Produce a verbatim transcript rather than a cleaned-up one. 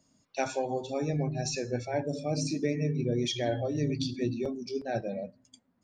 تفاوتهای منحصر به فرد خاصی بین ویرایشگرهای ویکیپدیا وجود ندارد.